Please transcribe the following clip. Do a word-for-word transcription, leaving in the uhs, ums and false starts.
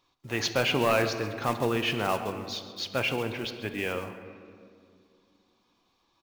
They specialized in compilation albums, special interest video,